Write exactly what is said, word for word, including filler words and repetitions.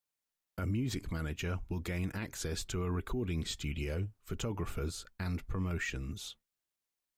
A music manager will gain access to a recording studio, photographers, and promotions.